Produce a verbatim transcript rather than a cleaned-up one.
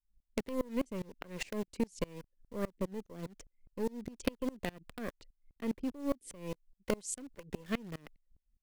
If they were missing on a short Tuesday or at the Midland, it would be taken a bad part, and people would say, there's something behind that.